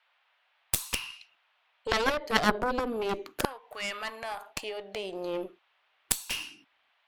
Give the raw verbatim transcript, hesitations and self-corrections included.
Layata abulu mit ka okwee manok ki odi i nyim.